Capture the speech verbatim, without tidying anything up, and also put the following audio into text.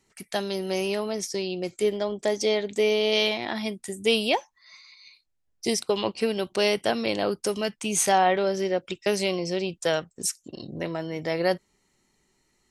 que también medio me estoy metiendo a un taller de agentes de I A. Entonces, como que uno puede también automatizar o hacer aplicaciones ahorita, pues, de manera gratuita.